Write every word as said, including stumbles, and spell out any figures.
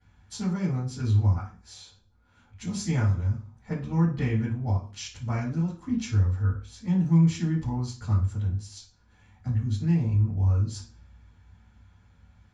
Surveillance is wise. Josiana had Lord David watched by a little creature of hers, in whom she reposed confidence, and whose name was